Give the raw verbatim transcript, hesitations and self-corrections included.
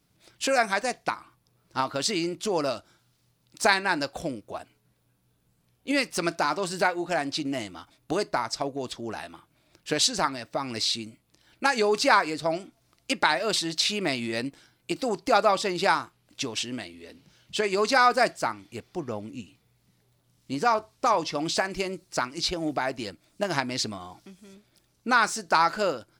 虽然还在打啊，可是已经做了灾难的控管，因为怎么打都是在乌克兰境内嘛，不会打超过出来嘛，所以市场也放了心。那油价也从一百二十七美元一度掉到剩下九十美元，所以油价要再涨也不容易。你知道道琼三天涨一千五百点，那个还没什么哦。嗯、纳斯达克